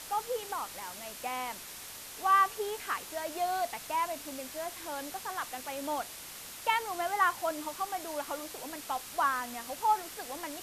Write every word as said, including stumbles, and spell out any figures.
ก็พี่บอกแล้วไงแก้มว่าพี่ขายเสื้อยืดแต่แก้มไปพิมพ์เป็นเสื้อเชิ้ตก็สลับกันไปหมดแก้มรู้ไหมเวลาคนเขาเข้ามาดูแล้วเขารู้สึกว่ามันป๊อปวางเนี่ยเขาโคตรรู้สึกว่ามันไม่